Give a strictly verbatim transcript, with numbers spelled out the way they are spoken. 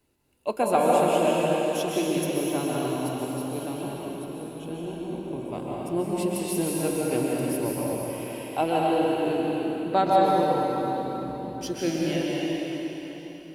Okazało się, że przychylnie spojrzano, spojrzano, kurwa, znowu się coś zagubiam w tych słowach, ale bardzo przychylnie